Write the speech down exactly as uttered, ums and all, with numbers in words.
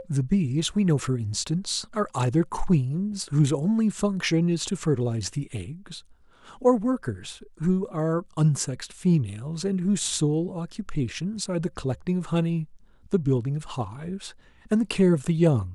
The bees, we know for instance, are either queens, whose only function is to fertilize the eggs, or workers, who are unsexed females and whose sole occupations are the collecting of honey, the building of hives, and the care of the young.